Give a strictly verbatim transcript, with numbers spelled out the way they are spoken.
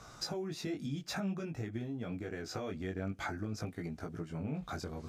서울시의 이창근 대변인 연결해서 이에 대한 반론 성격 인터뷰를 좀 가져가 보겠습니다.